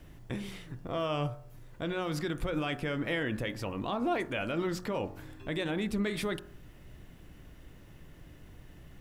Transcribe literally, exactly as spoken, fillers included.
Uh, and then I was going to put like um, air intakes on them. I like that. That looks cool. Again, I need to make sure I...